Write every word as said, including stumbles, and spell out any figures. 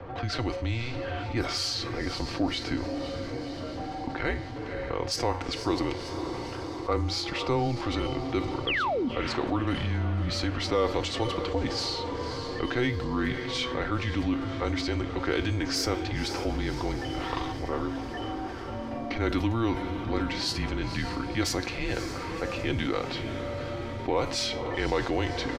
Takes up with me? Yes, I guess I'm forced to. Okay, uh, let's talk to this president. I'm Mister Stone, president of Denver. I just, I just got word about you. You saved your staff not just once, but twice. Okay, great. I heard you deliver. I understand that. Okay, I didn't accept. You just told me I'm going. Whatever. Can I deliver a letter to Stephen in Dewford? Yes, I can. I can do that. But am I going to?